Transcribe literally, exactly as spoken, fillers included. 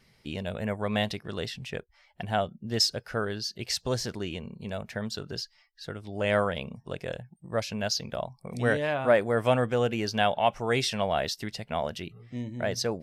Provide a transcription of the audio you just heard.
you know, in a romantic relationship, and how this occurs explicitly in, you know, in terms of this sort of layering, like a Russian nesting doll, where yeah. right, where vulnerability is now operationalized through technology, mm-hmm. right? So